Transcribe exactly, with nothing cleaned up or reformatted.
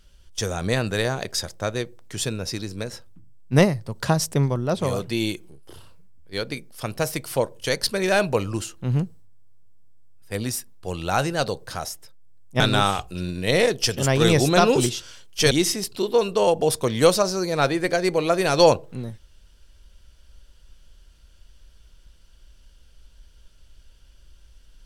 Και δαμέ, Ανδρέα, εξαρτάται ποιος είναι να σύρεις μέσα. Ναι, το casting πολλά σοβαρά. Διότι, διότι Fantastic Four και X-Men είδαμε πολλούς. Mm-hmm. Θέλεις πολλά δυνατό cast. Για να, ναι, και τους προηγούμενους και γύσεις τούτον το ποσκολιό σας για να δείτε κάτι πολλά δυνατό. Ναι.